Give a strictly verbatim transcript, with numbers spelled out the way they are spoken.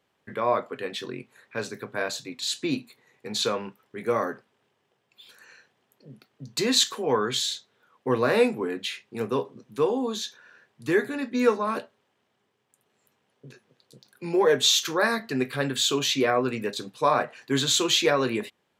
Your dog potentially has the capacity to speak in some regard. Discourse or language, you know, th those, they're going to be a lot more abstract in the kind of sociality that's implied. There's a sociality of